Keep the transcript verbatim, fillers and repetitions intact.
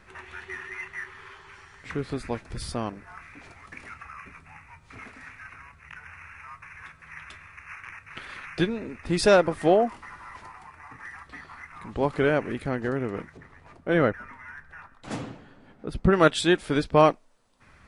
Truth is like the sun. Didn't he say that before? You can block it out, but you can't get rid of it. Anyway, that's pretty much it for this part.